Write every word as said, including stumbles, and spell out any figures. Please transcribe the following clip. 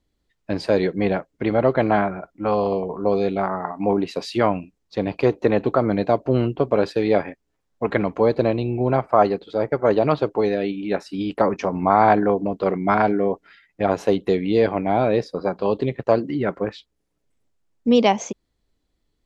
En serio, mira, primero que nada, lo, lo de la movilización, tienes que tener tu camioneta a punto para ese viaje, porque no puede tener ninguna falla. Tú sabes que para allá no se puede ir así, caucho malo, motor malo, eh, aceite viejo, nada de eso. O sea, todo tiene que estar al día, pues. Mira, sí.